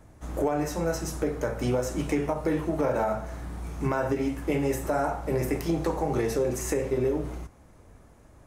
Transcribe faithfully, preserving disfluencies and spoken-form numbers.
¿Cuáles son las expectativas y qué papel jugará Madrid en, esta, en este quinto congreso del C G L U?